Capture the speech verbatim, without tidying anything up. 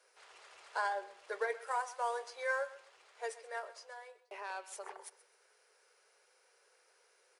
Uh, the Red Cross volunteer has come out tonight. We have some